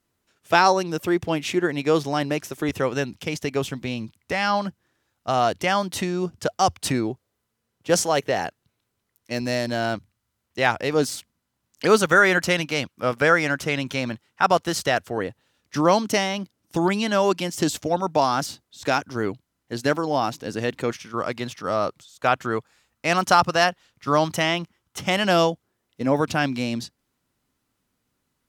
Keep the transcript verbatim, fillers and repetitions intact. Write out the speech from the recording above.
fouling the three-point shooter, and he goes to the line, makes the free throw. Then K-State goes from being down, uh, down two to up two, just like that. And then, uh, yeah, it was it was a very entertaining game, a very entertaining game. And how about this stat for you? Jerome Tang, three and oh against his former boss, Scott Drew, has never lost as a head coach against uh, Scott Drew. And on top of that, Jerome Tang, ten and oh in overtime games